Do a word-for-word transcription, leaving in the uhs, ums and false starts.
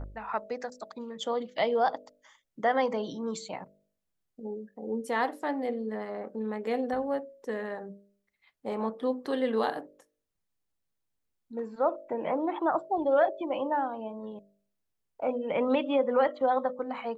لو حبيت استقيل من شغلي في اي وقت ده ما يضايقنيش يعني. انتي عارفة ان ال- المجال دوت آه، آه، مطلوب طول الوقت. بالظبط، لان احنا اصلا دلوقتي بقينا يعني ال- الميديا دلوقتي واخده كل حاجه.